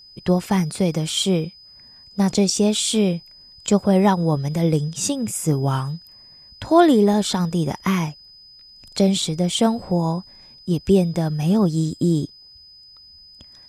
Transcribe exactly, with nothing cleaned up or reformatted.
多犯罪的事，那这些事就会让我们的灵性死亡，脱离了上帝的爱，真实的生活也变得没有意义。